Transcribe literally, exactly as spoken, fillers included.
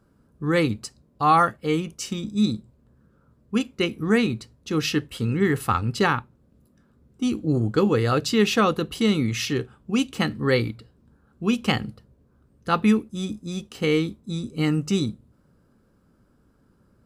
Rate, R A T E. Weekday rate 就是平日房价。第五个我要介绍的片语是 weekend rate. Weekend, W E E K E N D.